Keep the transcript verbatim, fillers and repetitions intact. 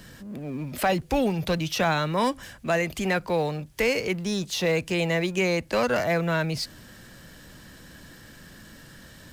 fa il punto, diciamo, Valentina Conte, e dice che i Navigator è una missione